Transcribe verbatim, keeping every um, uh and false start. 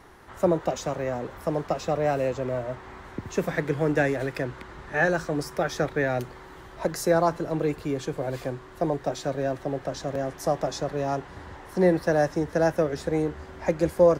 ثمانية عشر ريال. ثمانية عشر ريال يا جماعة. شوفوا حق الهونداي على كم؟ على خمسة عشر ريال. حق السيارات الأمريكية شوفوا على كم؟ ثمانية عشر ريال، ثمانية عشر ريال، تسعة عشر ريال، اثنين وثلاثين، ثلاثة وعشرين. حق الفورد